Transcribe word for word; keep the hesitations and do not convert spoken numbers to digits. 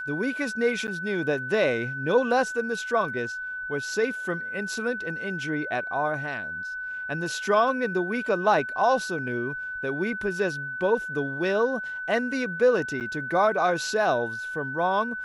The weakest nations knew that they, no less than the strongest, were safe from insolence and injury at our hands. And the strong and the weak alike also knew that we possessed both the will and the ability to guard ourselves from wrong